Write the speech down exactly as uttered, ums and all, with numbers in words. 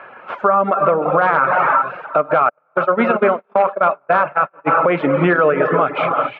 from the wrath of God. There's a reason we don't talk about that half of the equation nearly as much.